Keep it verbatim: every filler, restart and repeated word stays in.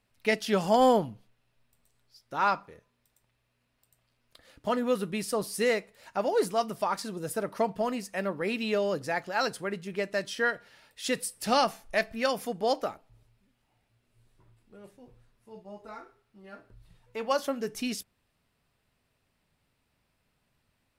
Get you home. Stop it. Pony wheels would be so sick. I've always loved the Foxes with a set of chrome ponies and a radial. Exactly. Alex, where did you get that shirt? Shit's tough. F B O, full bolt on. Full, full bolt on. Yeah. It was from the T